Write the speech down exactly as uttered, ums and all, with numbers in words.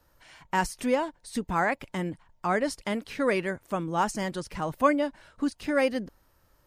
Astria Suparik, an artist and curator from Los Angeles, California, who's curated